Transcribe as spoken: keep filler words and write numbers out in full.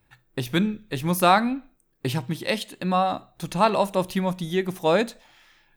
Ich bin, ich muss sagen, ich habe mich echt immer total oft auf Team of the Year gefreut.